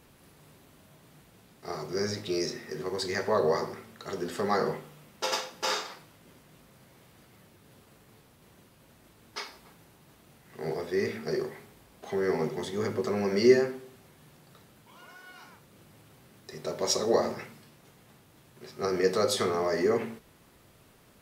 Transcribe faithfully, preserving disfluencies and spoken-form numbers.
Ah, duzentos e quinze. Ele vai conseguir repor a guarda. A cara dele foi maior. Vamos lá ver. Aí, ó. Comeu onde? Conseguiu reportar numa meia. Tentar passar a guarda. Na meia tradicional aí, ó.